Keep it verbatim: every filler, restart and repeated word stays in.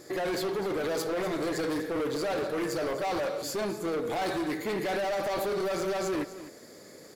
care se ocupă de această problemă, Direcția de Ecologizare, Poliția Locală, sunt haite de câini care arată altfel de la zi la zi.